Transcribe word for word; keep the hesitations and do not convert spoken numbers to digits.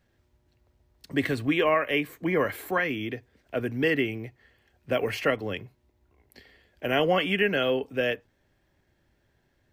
because we are a we are afraid of admitting that we're struggling. And I want you to know that